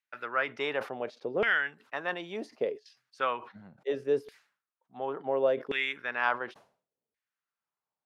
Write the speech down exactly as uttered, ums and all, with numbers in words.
have the right data from which to learn, and then a use case. So mm-hmm. is this more, more likely than average